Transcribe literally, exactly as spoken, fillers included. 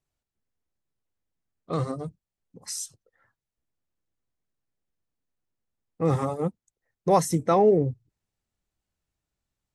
Aham. Nossa. Aham. Nossa, então.